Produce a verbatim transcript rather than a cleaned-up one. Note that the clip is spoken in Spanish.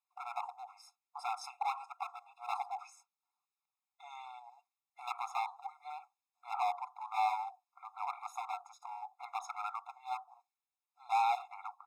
Yo era home office. O sea, cinco años de pandemia yo era home office. Y, y la pasaba muy bien. Viajaba por todo lado, en los mejores restaurantes, todo. En Barcelona no tenía la dinero